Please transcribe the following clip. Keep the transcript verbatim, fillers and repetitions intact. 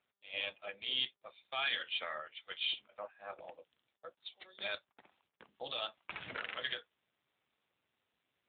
And I need a fire charge, which I don't have all the parts for yet. Hold on. Very good.